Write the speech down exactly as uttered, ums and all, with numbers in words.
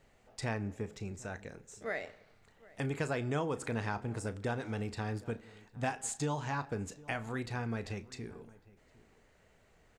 ten, fifteen seconds. Right. And because I know what's going to happen, because I've done it many times, but that still happens every time I take two.